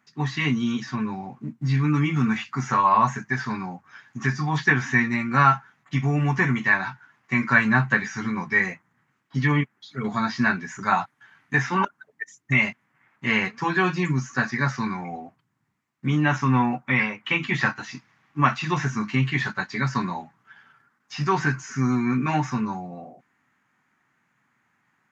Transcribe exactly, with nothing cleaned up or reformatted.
教えにその自分の身分の低さを合わせてその絶望している青年が希望を持てるみたいな展開になったりするので、非常に面白いお話なんですが、でその中でですね、えー、登場人物たちがそのみんなその、えー、研究者たち、まあ、地動説の研究者たちがその地動説のその